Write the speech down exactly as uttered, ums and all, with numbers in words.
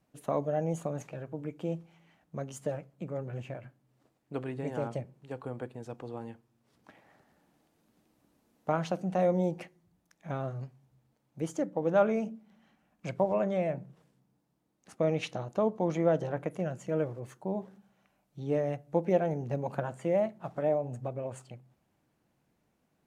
Ministerstva obrany Slovenskej republiky, magister Igor Melišar. Dobrý deň. Vítajte. A ďakujem pekne za pozvanie. Pán štátny tajomník, vy ste povedali, že povolenie Spojených štátov používať rakety na ciele v Rusku je popieraním demokracie a prejavom zbabelosti.